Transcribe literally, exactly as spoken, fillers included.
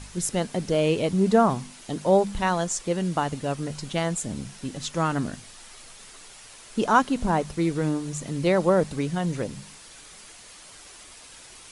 We spent a day at Meudon, an old palace given by the government to Janssen, the astronomer. He occupied three rooms, and there were three hundred.